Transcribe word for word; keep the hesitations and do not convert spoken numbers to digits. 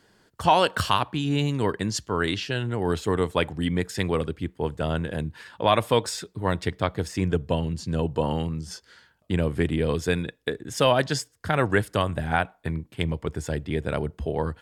call it copying or inspiration or sort of like remixing what other people have done. And a lot of folks who are on TikTok have seen the Bones, No Bones, you know, videos. And so I just kind of riffed on that and came up with this idea that I would pour